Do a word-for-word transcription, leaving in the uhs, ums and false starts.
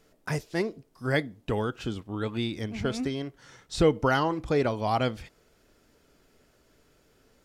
I think Greg Dortch is really interesting. Mm-hmm. So Brown played a lot of